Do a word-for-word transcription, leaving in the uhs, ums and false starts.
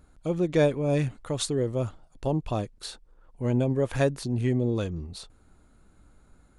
Over the gateway, across the river, upon pikes, were a number of heads and human limbs.